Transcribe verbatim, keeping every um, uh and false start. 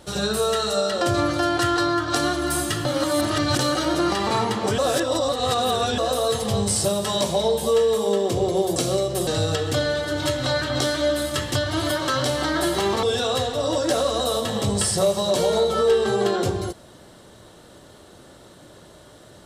Sabah oldu uyan uyan sabah oldu.